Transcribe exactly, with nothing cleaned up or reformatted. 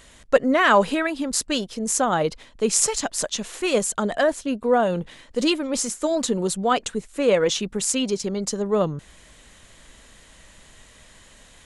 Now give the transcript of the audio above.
But now, hearing him speak inside, they set up such a fierce, unearthly groan that even Missus Thornton was white with fear as she preceded him into the room.